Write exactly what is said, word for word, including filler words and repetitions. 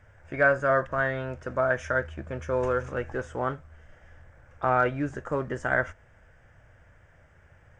If you guys are planning to buy a SharkCube controller like this one, uh, use the code DESIRE.